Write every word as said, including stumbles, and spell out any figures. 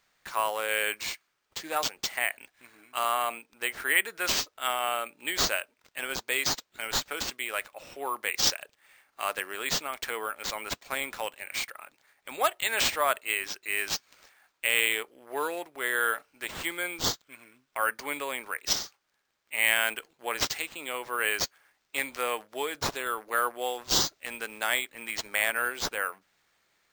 college, two thousand ten. Mm-hmm. Um, they created this um, new set, and it was based, and it was supposed to be like a horror-based set. Uh, they released in October, and it was on this plane called Innistrad. And what Innistrad is, is a world where the humans mm-hmm. are a dwindling race. And what is taking over is, in the woods, there are werewolves. In the night, in these manors, there are